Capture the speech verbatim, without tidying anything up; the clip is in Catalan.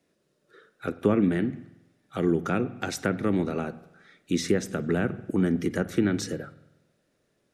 Actualment, el local ha estat remodelat i s'hi ha establert una entitat financera.